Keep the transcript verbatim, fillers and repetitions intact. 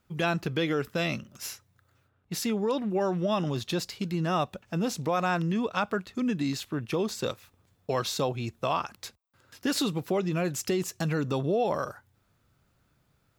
moved on to bigger things. You see, World War One was just heating up, and this brought on new opportunities for Joseph, or so he thought. This was before the United States entered the war.